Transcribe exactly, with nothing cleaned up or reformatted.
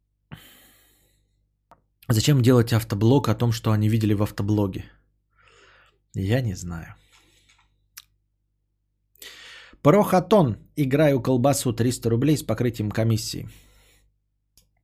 Зачем делать автоблог о том, что они видели в автоблоге? Я не знаю. Прохатон. Играю колбасу триста рублей с покрытием комиссии.